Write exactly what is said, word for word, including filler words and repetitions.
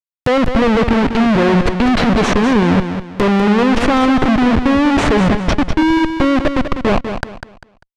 Both were looking inward into this room when Neil found to be a voice as the ticking of a clock.